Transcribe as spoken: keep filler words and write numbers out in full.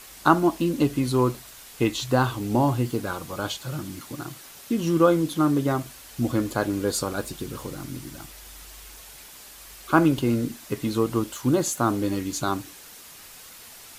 اما این اپیزود هجده ماهه که دربارش دارم میخونم. یه جورایی میتونم بگم مهمترین رسالتی که به خودم میدیدم. همین که این اپیزود رو تونستم بنویسم